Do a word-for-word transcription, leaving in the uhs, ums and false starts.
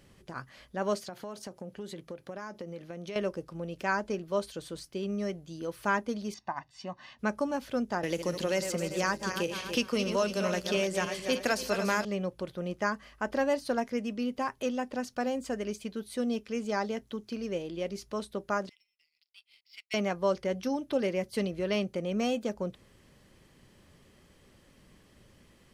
La vostra forza, ha concluso il porporato, è nel Vangelo che comunicate, il vostro sostegno è Dio, fategli spazio. Ma come affrontare le controversie mediatiche che coinvolgono la Chiesa e trasformarle in opportunità attraverso la credibilità e la trasparenza delle istituzioni ecclesiali a tutti i livelli? Ha risposto padre, sebbene a volte aggiunto le reazioni violente nei media contro